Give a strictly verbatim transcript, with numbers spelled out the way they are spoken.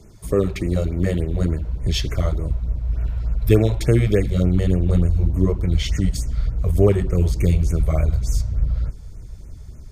refer to young men and women in Chicago. They won't tell you that young men and women who grew up in the streets avoided those gangs and violence.